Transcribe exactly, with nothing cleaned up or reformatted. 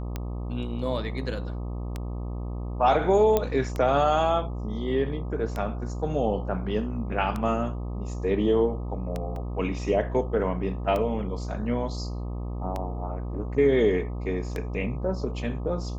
No, ¿de qué trata? Fargo está bien interesante, es como también drama, misterio, como policíaco, pero ambientado en los años, ah, creo que, que setentas, ochentas,